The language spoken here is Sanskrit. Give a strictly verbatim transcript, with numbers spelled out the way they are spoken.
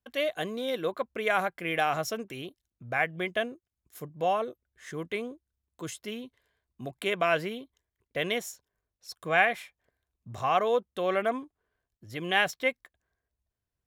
भारते अन्ये लोकप्रियाः क्रीडाः सन्ति ब्याड्मिण्टन्, फुट्बाल्, शूटिङ्ग्, कुस्ती, मुक्केबाजी, टेनिस्, स्क्वाश्, भारोत्तोलनम्, जिम्नास्टिक्